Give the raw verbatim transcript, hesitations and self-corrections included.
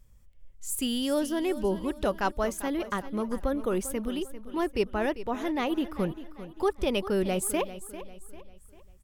C ই অ' জনে বহুত টকা পইচা লৈ আত্মগোপন কৰিছে বুলি মই পেপাৰত পঢ়া নাই দেখোন। ক'ত তেনেকৈ ওলাইছে?